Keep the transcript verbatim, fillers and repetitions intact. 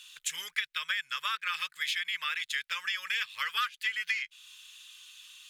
છું કે તમે નવા ગ્રાહક વિશેની મારી ચેતવણીઓને હળવાશથી લીધી.